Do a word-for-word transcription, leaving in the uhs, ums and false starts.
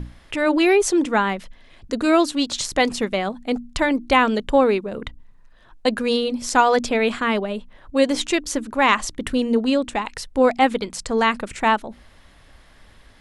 After a wearisome drive, the girls reached Spencervale and turned down the Torrey Road, a green, solitary highway where the strips of grass between the wheel tracks bore evidence to lack of travel.